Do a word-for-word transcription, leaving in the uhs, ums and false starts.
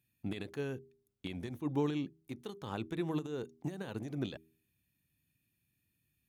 നിനക്ക് ഇന്ത്യൻ ഫുട്ബോളിൽ ഇത്ര താല്പര്യമുള്ളത് ഞാൻ അറിഞ്ഞിരുന്നില്ല.